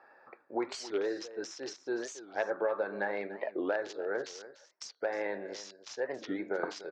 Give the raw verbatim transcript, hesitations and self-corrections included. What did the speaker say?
which says the sisters had a brother named Lazarus, spans seventy verses.